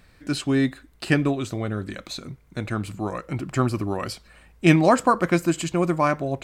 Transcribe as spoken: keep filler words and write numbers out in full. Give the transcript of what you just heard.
This week, Kendall is the winner of the episode in terms of Roy, in terms of the Roys. In large part because there's just no other viable